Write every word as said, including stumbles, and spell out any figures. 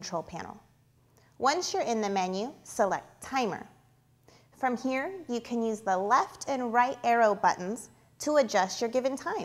control panel. Once you're in the menu, select Timer. From here, you can use the left and right arrow buttons to adjust your given time.